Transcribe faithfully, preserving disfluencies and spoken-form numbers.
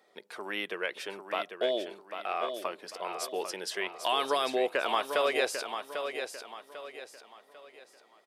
career direction, career but direction, all uh, all focused on the sports industry. I'm Ryan Walker, and my fellow guest, and my fellow guest, and my fellow guest, and my fellow guest.